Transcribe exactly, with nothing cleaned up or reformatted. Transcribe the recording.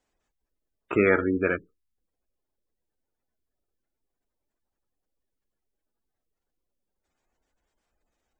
Che ridere.